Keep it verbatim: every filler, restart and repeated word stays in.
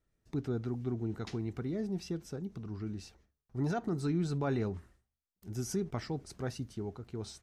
Испытывая друг к другу никакой неприязни в сердце, они подружились. Внезапно Цзюй заболел. Цзыци пошел спросить его, как его